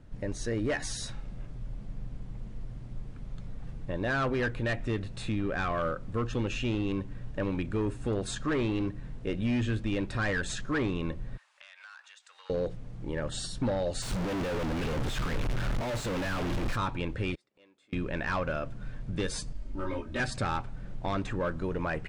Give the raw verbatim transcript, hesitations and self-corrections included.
and say yes. And now we are connected to our virtual machine, and when we go full screen, it uses the entire screen and not just a little, you know, small window in the middle of the screen. Also, now we can copy and paste into and out of this remote desktop onto our GoToMyPC.